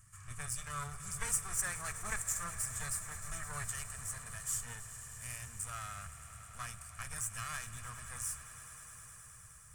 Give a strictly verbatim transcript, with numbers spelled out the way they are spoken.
Because, you know, he's basically saying, like, what if Trunks just put Leroy Jenkins into that shit and, uh, like, I guess died, you know, because